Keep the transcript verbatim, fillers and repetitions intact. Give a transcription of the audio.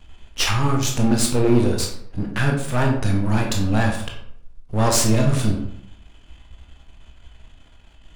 charged the misbelievers and outflanked them right and left, whilst the elephant